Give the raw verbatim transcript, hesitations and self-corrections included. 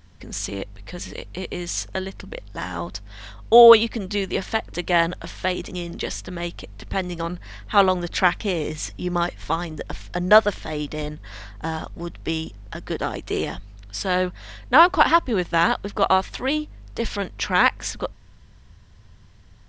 You can see it because it, it is a little bit loud. Or you can do the effect again of fading in just to make it, depending on how long the track is, you might find that another fade in uh, would be a good idea. So now I'm quite happy with that. We've got our three different tracks. We've got